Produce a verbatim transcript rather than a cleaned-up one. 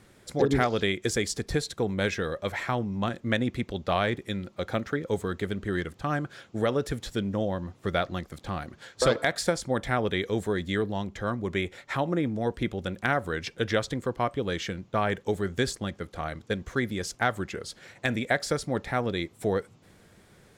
mortality is a statistical measure of how mu- many people died in a country over a given period of time relative to the norm for that length of time. So right. excess mortality over a year-long term would be how many more people than average, adjusting for population, died over this length of time than previous averages. And the excess mortality for